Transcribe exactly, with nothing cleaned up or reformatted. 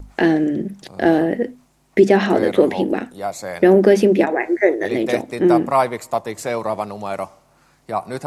嗯呃比较好的作品吧，人物个性比较完整的那种。嗯。